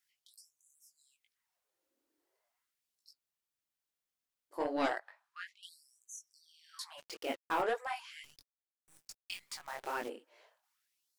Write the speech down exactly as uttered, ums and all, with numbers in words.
Poor work. What means I need to get out of my head into my body.